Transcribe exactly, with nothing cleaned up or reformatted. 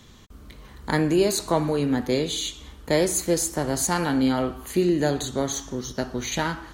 En dies com hui mateix, que és festa de Sant Aniol, fill dels boscos de Cuixà,